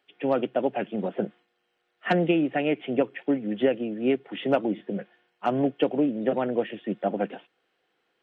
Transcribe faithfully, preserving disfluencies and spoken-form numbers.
집중하겠다고 밝힌 것은 한 개 이상의 진격촉을 유지하기 위해 부심하고 있음을 암묵적으로 인정하는 것일 수 있다고 밝혔습니다.